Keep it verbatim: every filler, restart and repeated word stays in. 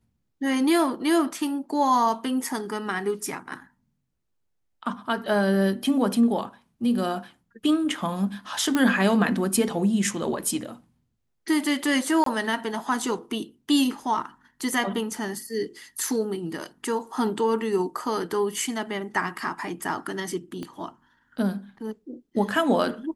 对，你有你有听过槟城跟马六甲吗？啊啊呃，听过听过，那个槟城是不是还有蛮多街头艺术的？我记得。对对对，就我们那边的话就有壁壁画，就在哦槟城是出名的，就很多旅游客都去那边打卡拍照跟那些壁画。嗯，对，我看我然后